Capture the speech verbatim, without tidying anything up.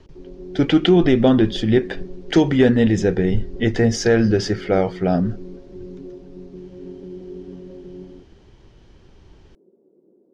Tout autour des bancs de tulipes tourbillonnaient les abeilles, étincelles de ces fleurs flammes.